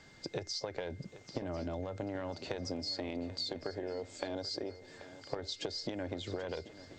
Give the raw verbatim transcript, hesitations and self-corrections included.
it's like a, you know, an eleven-year-old kid's insane superhero fantasy, where it's just, you know, he's read a